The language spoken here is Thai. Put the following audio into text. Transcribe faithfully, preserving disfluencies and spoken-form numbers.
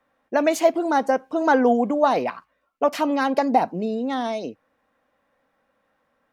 แล้วไม่ใช่เพิ่งมาจะเพิ่งมารู้ด้วยอ่ะเราทำงานกันแบบนี้ไง